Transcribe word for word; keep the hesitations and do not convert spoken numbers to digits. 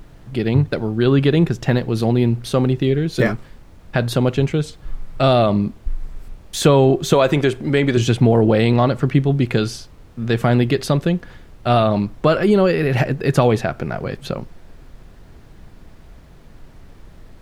getting, that we're really getting, because Tenet was only in so many theaters and yeah. had so much interest. Um, so so I think there's maybe there's just more weighing on it for people because they finally get something. Um, but you know, it, it it's always happened that way. So.